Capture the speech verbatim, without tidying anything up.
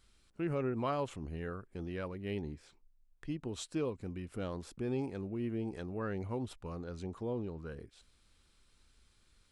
three hundred miles from here, in the Alleghenies, people still can be found spinning and weaving and wearing homespun as in colonial days.